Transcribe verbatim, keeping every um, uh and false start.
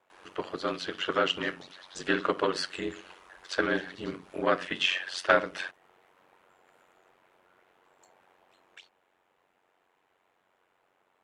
pochodzących przeważnie z Wielkopolski. Chcemy im ułatwić start.